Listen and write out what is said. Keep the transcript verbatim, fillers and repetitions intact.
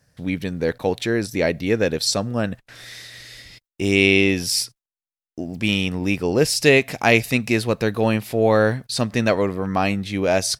weaved in their culture is the idea that if someone is being legalistic, I think is what they're going for, something that would remind you as